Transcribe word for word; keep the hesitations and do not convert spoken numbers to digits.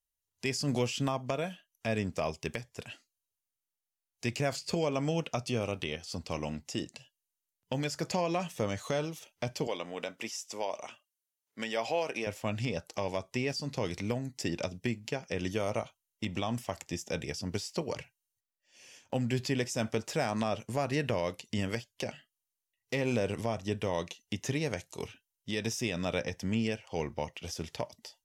Det som går snabbare är inte alltid bättre. Det krävs tålamod att göra det som tar lång tid. Om jag ska tala för mig själv är tålamod en bristvara. Men jag har erfarenhet av att det som tagit lång tid att bygga eller göra ibland faktiskt är det som består. Om du till exempel tränar varje dag i en vecka eller varje dag i tre veckor ger det senare ett mer hållbart resultat.